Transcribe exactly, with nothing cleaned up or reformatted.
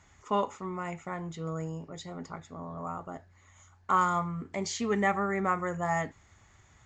quote from my friend Julie, which I haven't talked to in a little while, but um, and she would never remember that